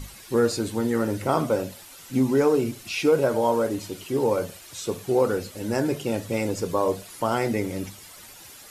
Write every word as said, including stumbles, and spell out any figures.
versus when you're an incumbent, you really should have already secured supporters, and then the campaign is about finding and